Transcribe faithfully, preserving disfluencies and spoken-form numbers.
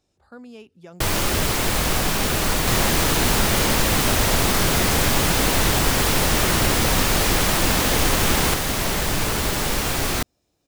permeate younger.